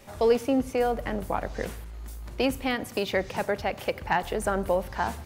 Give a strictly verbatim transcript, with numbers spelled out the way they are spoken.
fully seam sealed and waterproof. These pants feature KeperTech kick patches on both cuffs,